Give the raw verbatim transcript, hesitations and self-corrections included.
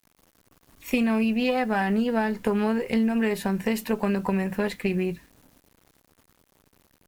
Zinovieva Aníbal tomó el nombre de su ancestro cuando comenzó a escribir.